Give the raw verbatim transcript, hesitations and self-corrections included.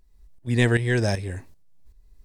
We never hear that here.